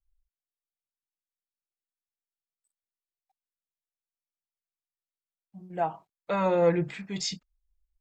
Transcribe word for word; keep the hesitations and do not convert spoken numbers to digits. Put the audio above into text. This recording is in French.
Là, euh, le plus petit.